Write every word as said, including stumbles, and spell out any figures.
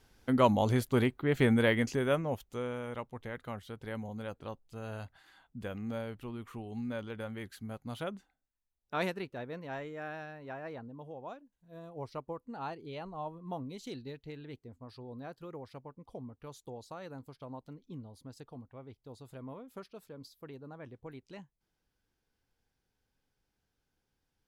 en gammel historikk vi finner egentlig den, ofte rapportert kanskje tre måneder etter at uh, den uh, produksjonen eller den virksomheten har skjedd. Ja, helt riktig, Eivind. Jeg, jeg er enig med Håvard. Uh, årsrapporten er en av mange kilder til viktig informasjon. Jeg tror årsrapporten kommer til å stå seg i den forstand at den innholdsmessig kommer til å være viktig også fremover, først og fremst fordi den er veldig pålitelig.